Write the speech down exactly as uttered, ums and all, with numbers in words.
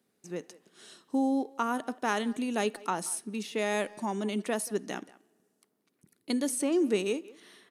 with, who are apparently like us. We share common interests with them. In the same way,